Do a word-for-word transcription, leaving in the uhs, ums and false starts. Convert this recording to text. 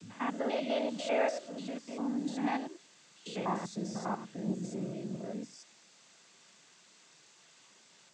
She has to soften the singing voice.